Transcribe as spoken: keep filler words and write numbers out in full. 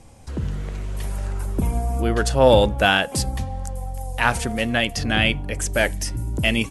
We were told that after midnight tonight, expect anything.